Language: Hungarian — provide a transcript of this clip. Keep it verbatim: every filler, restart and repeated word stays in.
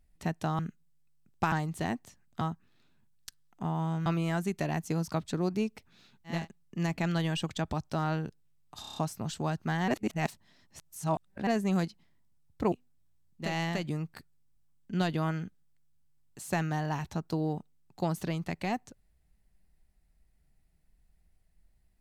tehát a mindset, a, a, ami az iterációhoz kapcsolódik, de nekem nagyon sok csapattal hasznos volt már. Szóval hogy pró, de tegyünk nagyon szemmel látható constrainteket,